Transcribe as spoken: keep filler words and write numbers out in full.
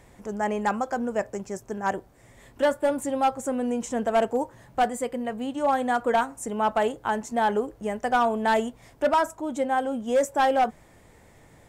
ఉంటుందని నమ్మకంను వ్యక్తం చేస్తున్నారు. ప్రస్తుతం సినిమాకు సంబంధించినంత వరకు పది సెకండ్ల వీడియో అయినా కూడా సినిమాపై అంచనాలు ఎంతగా ఉన్నాయి, ప్రభాస్ కు జనాలు ఏ స్థాయిలో